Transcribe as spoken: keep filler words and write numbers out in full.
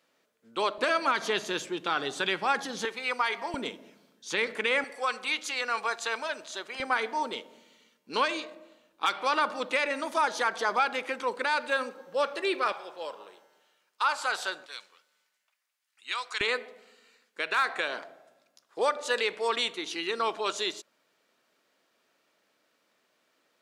dotăm aceste spitale, să le facem să fie mai bune, să creăm condiții în învățământ, să fie mai bune. Noi, actuala putere, nu face altceva decât lucrează împotriva poporului. Asta se întâmplă. Eu cred că dacă forțele politice din opoziție